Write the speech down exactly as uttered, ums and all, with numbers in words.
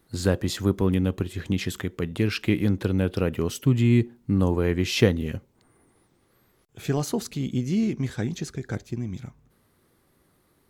Запись выполнена при технической поддержке интернет-радиостудии «Новое вещание». Философские идеи механической картины мира.